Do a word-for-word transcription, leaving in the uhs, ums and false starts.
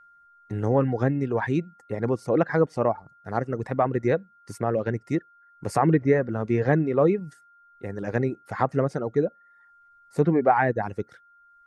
ان هو المغني الوحيد. يعني بص اقول لك حاجه بصراحه، انا عارف انك بتحب عمرو دياب، تسمع له اغاني كتير، بس عمرو دياب لما بيغني لايف، يعني الاغاني في حفله مثلا او كده، صوته بيبقى عادي على فكره.